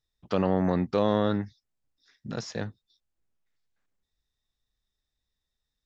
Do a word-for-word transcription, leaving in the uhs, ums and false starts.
tomo un montón, no sé.